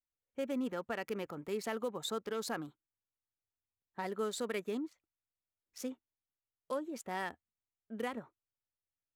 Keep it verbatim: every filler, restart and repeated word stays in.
He venido para que me contéis algo vosotros a mí. ¿Algo sobre James? Sí. Hoy está raro.